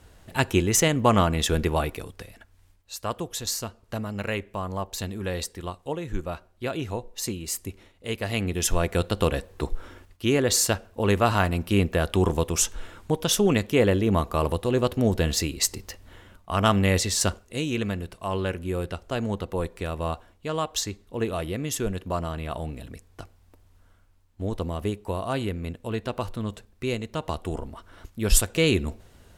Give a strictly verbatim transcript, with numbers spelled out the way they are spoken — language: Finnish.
äkilliseen banaaninsyöntivaikeuteen. Statuksessa tämän reippaan lapsen yleistila oli hyvä ja iho siisti, eikä hengitysvaikeutta todettu. Kielessä oli vähäinen kiinteä turvotus, mutta suun ja kielen limakalvot olivat muuten siistit. Anamneesissa ei ilmennyt allergioita tai muuta poikkeavaa, ja lapsi oli aiemmin syönyt banaania ongelmitta. Muutamaa viikkoa aiemmin oli tapahtunut pieni tapaturma, jossa Keinu